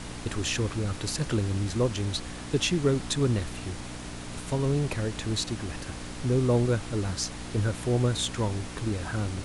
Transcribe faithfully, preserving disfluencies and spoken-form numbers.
It was shortly after settling in these lodgings that she wrote to a nephew the following characteristic letter, no longer, alas, in her former strong, clear hand.